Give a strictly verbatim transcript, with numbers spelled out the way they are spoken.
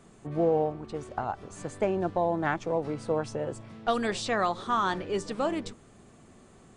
wool, which is uh, sustainable, natural resources. Owner Cheryl Hahn is devoted to